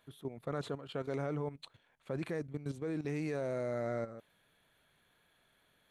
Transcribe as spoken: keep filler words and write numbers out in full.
رسوم، فانا شم- شغلها لهم. فدي كانت بالنسبه لي اللي هي